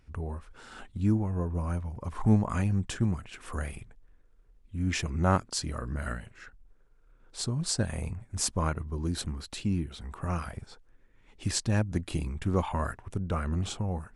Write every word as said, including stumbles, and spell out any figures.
dwarf, you are a rival of whom I am too much afraid. You shall not see our marriage." So saying, in spite of Bellissima's tears and cries, he stabbed the king to the heart with a diamond sword.